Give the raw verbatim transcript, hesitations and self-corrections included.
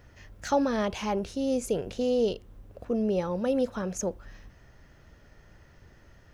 เข้ามาแทนที่สิ่งที่คุณเหมียวไม่มีความสุข